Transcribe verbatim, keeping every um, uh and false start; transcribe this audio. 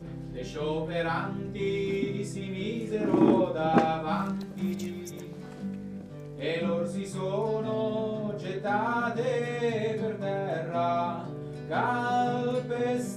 Le scioperanti si misero davanti e lor si sono gettate per terra calpestate.